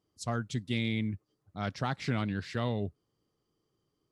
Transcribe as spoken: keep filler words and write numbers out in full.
it's hard to gain uh, traction on your show